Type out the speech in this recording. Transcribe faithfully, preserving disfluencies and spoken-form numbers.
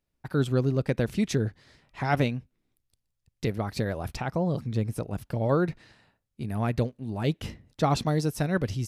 Packers really look at their future having David Bakhtiari at left tackle, Elgton Jenkins at left guard. You know, I don't like Josh Myers at center, but he's